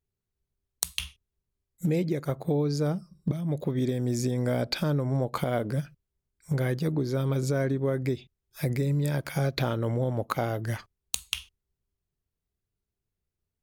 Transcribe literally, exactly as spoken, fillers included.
Meeja Kakooza baamukubira emizinga ataano mu mukaaga ng'ajaguza amazaalibwa ge ag'emyaka ataano mu omukaaga.